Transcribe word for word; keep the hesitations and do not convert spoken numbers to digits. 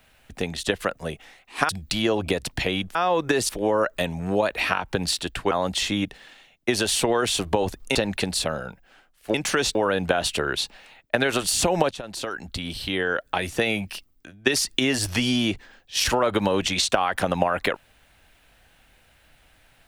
things differently. How the deal gets paid, how this for, and what happens to Twitter balance sheet is a source of both interest and concern for interest or investors. And there's so much uncertainty here. I think this is the shrug emoji stock on the market.